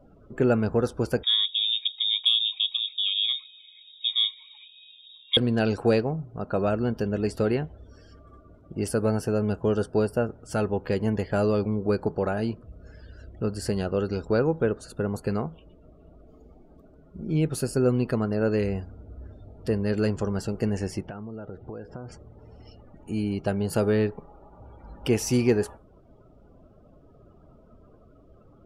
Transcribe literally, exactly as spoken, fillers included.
que la mejor respuesta que terminar el juego, acabarlo, entender la historia, y estas van a ser las mejores respuestas, salvo que hayan dejado algún hueco por ahí los diseñadores del juego, pero pues esperemos que no. Y pues esta es la única manera de tener la información que necesitamos, las respuestas, y también saber qué sigue después.